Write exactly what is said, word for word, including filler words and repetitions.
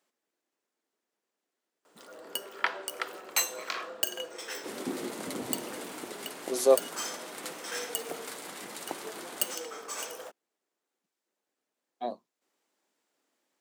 بالظبط. اه